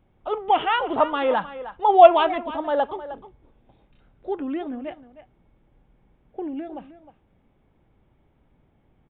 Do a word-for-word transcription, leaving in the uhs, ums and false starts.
เออมาห้ามกูทำไมล่ะมาโวยวายใส่กูทำไมล่ะก็พูดรู้เรื่องแล้วเนี่ยพูดรู้เรื่องป่ะ